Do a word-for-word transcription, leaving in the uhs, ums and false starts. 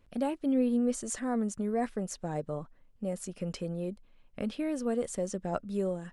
"And I've been reading Missus Harmon's New Reference Bible," Nancy continued, "and here is what it says about Beulah.